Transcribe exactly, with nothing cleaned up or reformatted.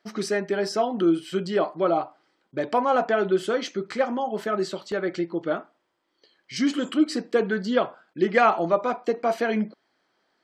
trouve que c'est intéressant de se dire, voilà, ben pendant la période de seuil, je peux clairement refaire des sorties avec les copains. Juste le truc, c'est peut-être de dire, les gars, on va pas peut-être pas faire une